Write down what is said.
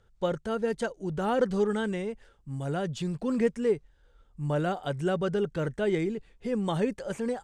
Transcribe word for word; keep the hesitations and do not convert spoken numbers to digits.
परताव्याच्या उदार धोरणाने मला जिंकून घेतले. मला अदलाबदल करता येईल हे माहित असणे